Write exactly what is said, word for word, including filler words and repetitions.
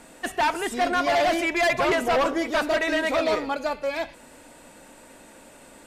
Establish करना पड़ेगा CBI को ये सब कस्टडी लेने के लिए। मर जाते हैं